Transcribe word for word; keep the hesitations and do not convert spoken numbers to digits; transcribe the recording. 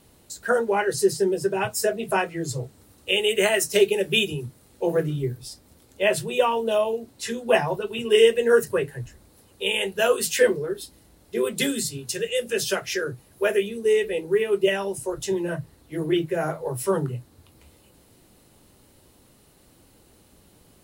This current water system is about seventy-five years old, and it has taken a beating over the years. As we all know too well that we live in earthquake country, and those tremblers do a doozy to the infrastructure, whether you live in Rio Dell, Fortuna, Eureka, or Ferndale.